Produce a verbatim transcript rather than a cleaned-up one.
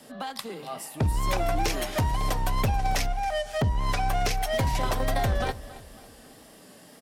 Body.